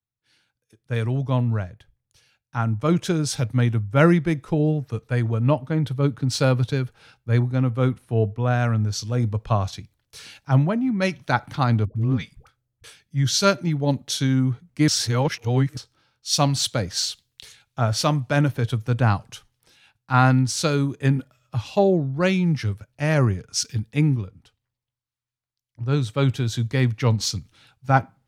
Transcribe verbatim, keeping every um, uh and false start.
They had all gone red. And voters had made a very big call that they were not going to vote Conservative. They were going to vote for Blair and this Labour Party. And when you make that kind of leap, you certainly want to give some space, uh, some benefit of the doubt. And so in a whole range of areas in England, those voters who gave Johnson that